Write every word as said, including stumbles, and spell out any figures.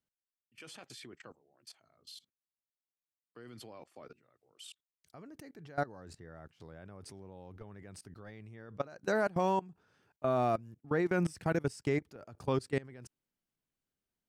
You just have to see what Trevor Lawrence has. Ravens will outfly the Jaguars. I'm going to take the Jaguars here, actually. I know it's a little going against the grain here, but they're at home. Um, Ravens kind of escaped a close game against